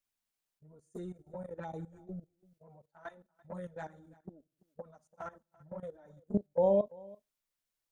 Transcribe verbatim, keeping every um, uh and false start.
You will say, Moeraiu, one more time, Moeraiu, one last time, Moeraiu, or